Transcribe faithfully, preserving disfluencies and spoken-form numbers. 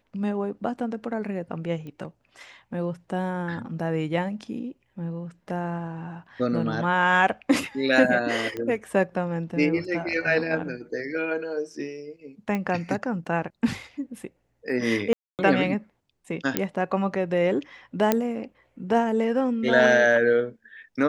Me voy bastante por el reggaetón viejito. Me gusta Daddy Yankee, me gusta Don Don Omar. Omar. Claro. Exactamente, me Dile gusta que Don Omar. bailando te conocí. Te encanta cantar. Sí. Eh, Y también, es- obviamente. sí, y Ah, está como que de él, dale, dale, don, dale. claro. No,